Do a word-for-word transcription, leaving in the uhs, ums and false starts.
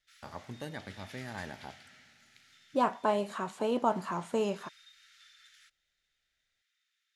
อ๋อครับคุณเติ้ลอยากไปคาเฟ่อะไรเหรอครับอยากไปคาเฟ่บอนคาเฟ่ค่ะ